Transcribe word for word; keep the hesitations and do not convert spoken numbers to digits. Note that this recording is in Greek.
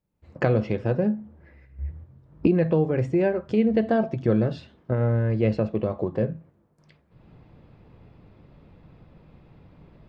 Καλώς ήρθατε. Είναι το Oversteer και είναι Τετάρτη κιόλας, ε, για εσάς που το ακούτε.